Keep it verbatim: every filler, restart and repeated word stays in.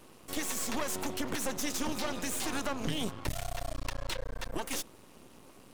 Kesi siwezi kukimbiza jiji, unrun this city than me. Wakish